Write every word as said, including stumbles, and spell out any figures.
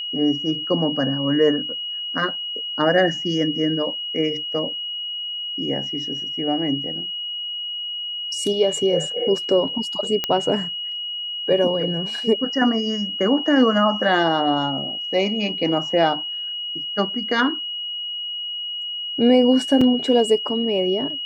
que decís como para volver, ah, ahora sí entiendo esto, y así sucesivamente, ¿no? Sí, así es, justo, justo así pasa. Pero bueno, Escúchame, ¿y ¿te gusta alguna otra serie que no sea distópica? me gustan mucho las de comedia.